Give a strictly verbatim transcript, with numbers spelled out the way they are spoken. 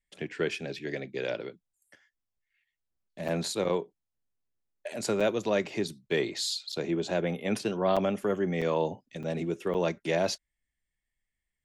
nutrition as you're going to get out of it. And so, and so that was like his base. So he was having instant ramen for every meal, and then he would throw like gas